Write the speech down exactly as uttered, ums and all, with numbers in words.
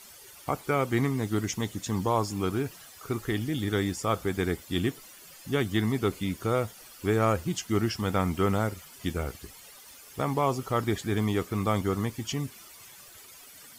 Hatta benimle görüşmek için bazıları kırk elli lirayı sarf ederek gelip ya yirmi dakika veya hiç görüşmeden döner giderdi. Ben bazı kardeşlerimi yakından görmek için